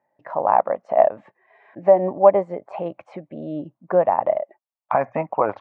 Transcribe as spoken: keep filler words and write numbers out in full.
collaborative, then what does it take to be good at it? I think what it's